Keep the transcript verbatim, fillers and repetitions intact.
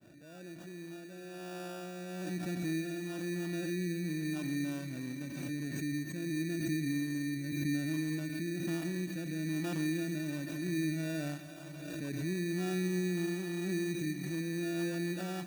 قالت الملائكة يا مريم إن الله يبشرك بكلمة اسمها المسيح عيسى ابن مريم يأتيها